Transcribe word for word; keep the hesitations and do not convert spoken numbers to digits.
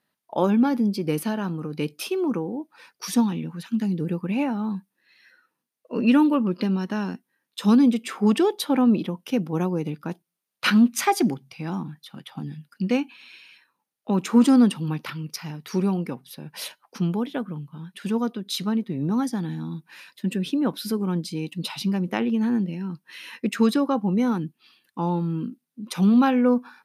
얼마든지 내 사람으로 내 팀으로 구성하려고 상당히 노력을 해요. 어 이런 걸 볼 때마다 저는 인제 조조처럼 이렇게 뭐라고 해야 될까? 당차지 못해요 저 저는. 근데 어 조조는 정말 당차요. 두려운 게 없어요. 군벌이라 그런가? 조조가 또 집안이 또 유명하잖아요. 전 좀 힘이 없어서 그런지 좀 자신감이 딸리긴 하는데요. 이 조조가 보면 어 정말로